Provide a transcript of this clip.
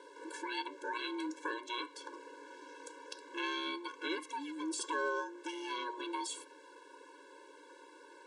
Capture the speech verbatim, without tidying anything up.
create a brand new project, and after you've installed the uh, Windows